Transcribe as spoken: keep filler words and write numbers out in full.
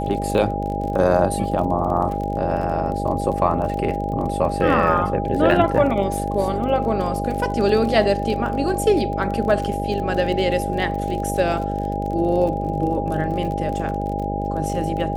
Netflix, eh, si chiama eh, Sons of Anarchy, non so se ah, sei presente. Non la conosco, non la conosco. Infatti volevo chiederti, ma mi consigli anche qualche film da vedere su Netflix o boh, banalmente, cioè qualsiasi piattaforma